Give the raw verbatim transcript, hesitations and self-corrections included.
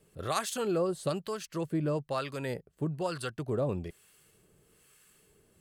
రాష్ట్రంలో సంతోష్ ట్రోఫీలో పాల్గొనే ఫుట్బాల్ జట్టు కూడా ఉంది.